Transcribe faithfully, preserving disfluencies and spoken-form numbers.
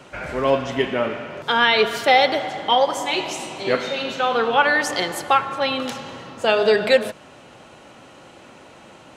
What all did you get done? I fed all the snakes and yep. changed all their waters and spot cleaned, so they're good.